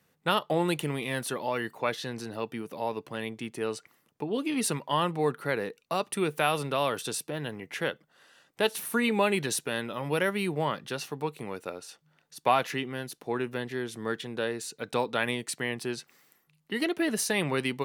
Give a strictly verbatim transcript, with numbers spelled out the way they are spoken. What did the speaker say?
Not only can we answer all your questions and help you with all the planning details, but we'll give you some onboard credit up to one thousand dollars to spend on your trip. That's free money to spend on whatever you want just for booking with us. Spa treatments, port adventures, merchandise, adult dining experiences. You're going to pay the same whether you book